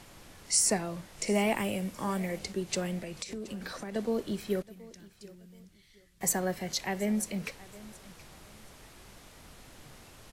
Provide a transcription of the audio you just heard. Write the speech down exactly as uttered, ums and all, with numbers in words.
So, today I am honored to be joined by two incredible Ethiopian adopted women, Asalafetch Evans and